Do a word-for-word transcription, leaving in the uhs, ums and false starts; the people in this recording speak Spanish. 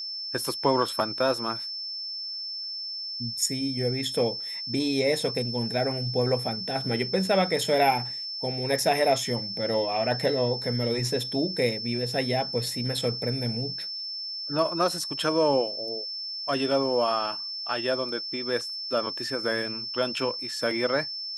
estos pueblos fantasmas. Sí, yo he visto, vi eso, que encontraron un pueblo fantasma. Yo pensaba que eso era como una exageración, pero ahora que lo que me lo dices tú, que vives allá, pues sí me sorprende mucho. ¿No, no has escuchado o ha llegado a allá donde vives las noticias del rancho Izaguirre?